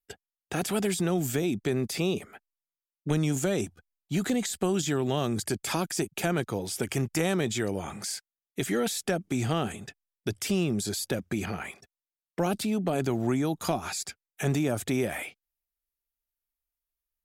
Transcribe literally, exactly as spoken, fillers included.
That's why there's no vape in Team. When you vape, you can expose your lungs to toxic chemicals that can damage your lungs. If you're a step behind, the Team's a step behind. Brought to you by The Real Cost and the F D A.